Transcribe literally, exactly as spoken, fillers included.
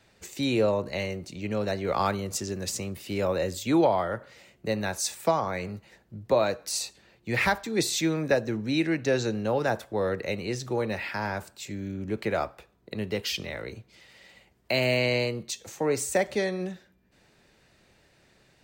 field and you know that your audience is in the same field as you are, then that's fine. But you have to assume that the reader doesn't know that word and is going to have to look it up in a dictionary. And for a second